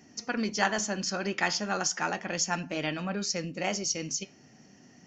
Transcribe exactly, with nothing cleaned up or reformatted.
per mitjà d'ascensor i caixa de l'escala carrer Sant Pere, números cent tres i cent cinc.